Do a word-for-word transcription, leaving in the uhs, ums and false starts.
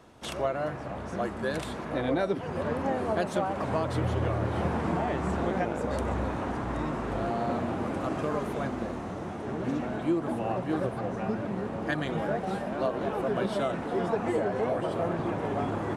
Sweater like this, and another, and some a box of cigars. Nice. What kind of cigars? Um, Arturo Fuente. Beautiful, beautiful. Hemingway, lovely, from my son.